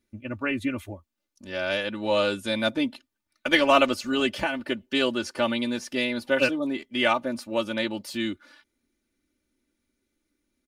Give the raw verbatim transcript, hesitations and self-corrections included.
in a Braves uniform. Yeah, it was. And I think I think a lot of us really kind of could feel this coming in this game, especially when the, the offense wasn't able to